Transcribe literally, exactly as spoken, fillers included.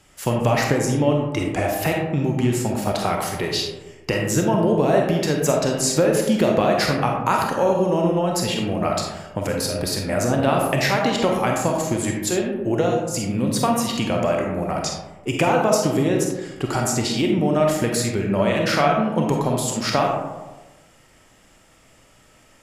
Von Waschbär Simon den perfekten Mobilfunkvertrag für dich. Denn Simon Mobile bietet satte zwölf Gigabyte schon ab acht Euro neunundneunzig im Monat. Und wenn es ein bisschen mehr sein darf, entscheide dich doch einfach für siebzehn oder siebenundzwanzig Gigabyte im Monat. Egal was du wählst, du kannst dich jeden Monat flexibel neu entscheiden und bekommst zum Start